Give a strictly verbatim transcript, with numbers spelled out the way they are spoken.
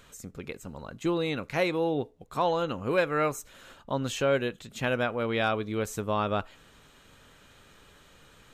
simply get someone like Julian or Cable or Colin or whoever else on the show to, to chat about where we are with U S Survivor.